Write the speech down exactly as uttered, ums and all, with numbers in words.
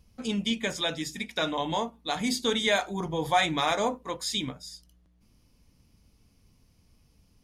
Indikas la distrikta nomo, la historia urbo Vajmaro proksimas.